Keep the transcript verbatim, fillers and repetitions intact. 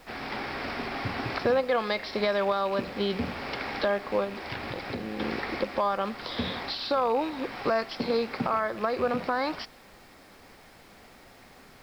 So I think it'll mix together well with the dark wood at the bottom. So let's take our light wooden planks